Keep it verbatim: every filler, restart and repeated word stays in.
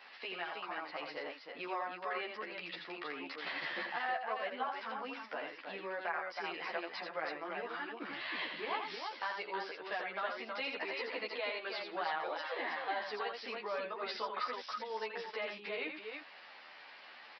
female commentators. You are a brilliant and beautiful breed. Uh, Robin, last time we spoke, you were about to head off to Rome on your honeymoon. Yes, and it was very nice indeed. We took in a game as well. Uh, so we went to see Rome, we saw Chris Smalling's debut.